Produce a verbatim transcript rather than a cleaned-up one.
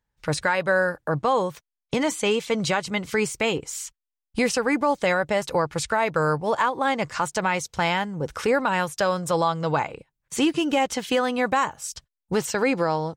prescriber, or both in a safe and judgment-free space. Your Cerebral therapist or prescriber will outline a customized plan with clear milestones along the way, so you can get to feeling your best. With Cerebral,